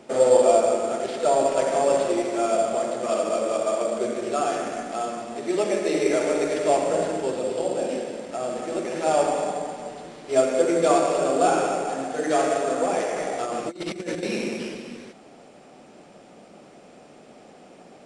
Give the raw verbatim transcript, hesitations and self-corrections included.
So, uh, Gestalt psychology uh, points about a, a, a good design. Um, if you look at the uh, one of the Gestalt principles of wholeness, um, if you look at how you have thirty dots on the left and thirty dots on the right, um, we human beings